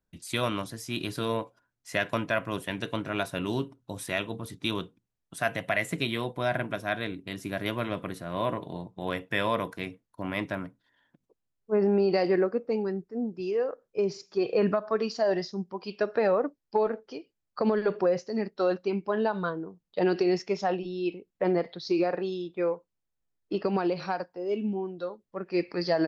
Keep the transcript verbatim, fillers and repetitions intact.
adicción. No sé si eso sea contraproducente contra la salud o sea algo positivo. O sea, ¿te parece que yo pueda reemplazar el, el cigarrillo por el vaporizador o, o es peor o qué? Coméntame. Pues mira, yo lo que tengo entendido es que el vaporizador es un poquito peor porque como lo puedes tener todo el tiempo en la mano, ya no tienes que salir, prender tu cigarrillo y como alejarte del mundo porque pues ya